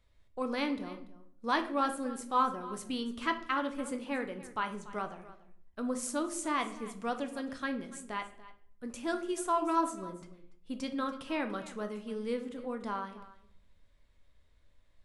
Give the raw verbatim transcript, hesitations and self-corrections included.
Orlando, like Rosalind's father, was being kept out of his inheritance by his brother, and was so sad at his brother's unkindness that, until he saw Rosalind, he did not care much whether he lived or died.